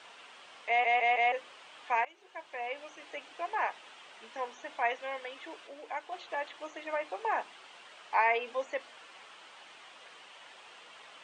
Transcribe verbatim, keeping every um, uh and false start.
é, faz o café e você tem que tomar. Então você faz normalmente o, a quantidade que você já vai tomar. Aí você